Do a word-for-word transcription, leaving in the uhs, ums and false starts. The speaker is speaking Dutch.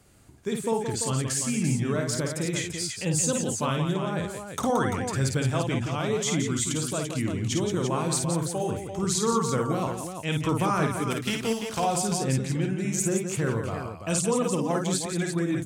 They focus on exceeding your expectations and simplifying your life. Corient has been helping high achievers just like you enjoy their lives more fully, preserve their wealth, and provide for the people, causes, and communities they care about. As one of the largest integrated